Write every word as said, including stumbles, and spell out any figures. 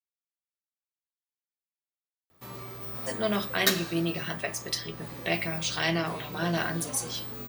Es sind nur noch einige wenige Handwerksbetriebe, Bäcker, Schreiner oder Maler ansässig.